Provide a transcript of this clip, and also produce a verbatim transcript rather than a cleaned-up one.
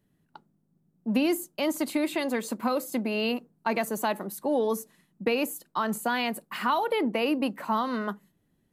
these institutions are supposed to be, I guess aside from schools, based on science. How did they become